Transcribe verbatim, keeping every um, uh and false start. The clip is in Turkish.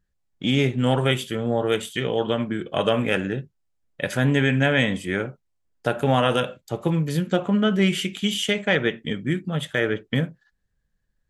İyi, Norveç diyor, Norveç diyor. Oradan bir adam geldi. Efendi birine benziyor. Takım arada takım bizim takımda değişik, hiç şey kaybetmiyor. Büyük maç kaybetmiyor.